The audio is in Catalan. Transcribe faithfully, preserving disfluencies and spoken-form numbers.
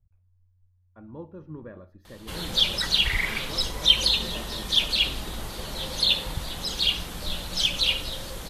En moltes novel·les i sèries